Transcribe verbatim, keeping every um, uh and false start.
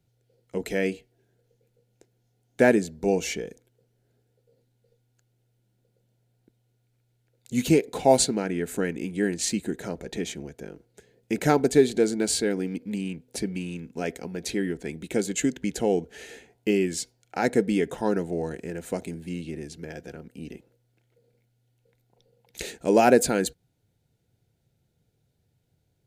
Okay? That is bullshit. You can't call somebody your friend and you're in secret competition with them. And competition doesn't necessarily need to mean like a material thing, because the truth be told is I could be a carnivore and a fucking vegan is mad that I'm eating. A lot of times